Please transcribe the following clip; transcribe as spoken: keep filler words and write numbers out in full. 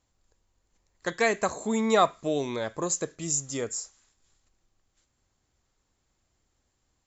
Какая-то хуйня полная, просто пиздец.